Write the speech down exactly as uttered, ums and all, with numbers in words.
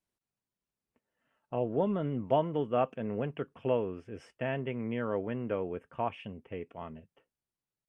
A woman bundled up in winter clothes is standing near a window with caution tape on it.